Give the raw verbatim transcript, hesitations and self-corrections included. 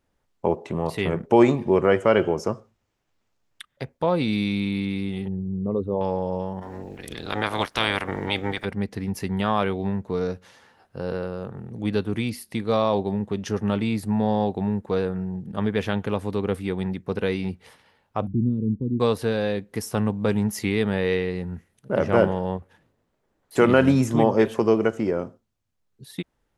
Ottimo, ottimo. E Sì. poi vorrai fare cosa? E poi non lo so, la mia facoltà mi, per- mi- mi permette di insegnare o comunque eh, guida turistica o comunque giornalismo, o comunque mh, a me piace anche la fotografia, quindi potrei abbinare un po' di cose che stanno bene insieme e Beh, bello. diciamo sì, tu Giornalismo e invece fotografia? sì.